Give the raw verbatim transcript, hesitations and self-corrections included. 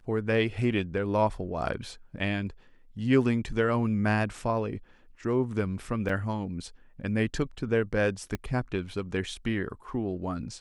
for they hated their lawful wives, and, yielding to their own mad folly, drove them from their homes, and they took to their beds the captives of their spear, cruel ones.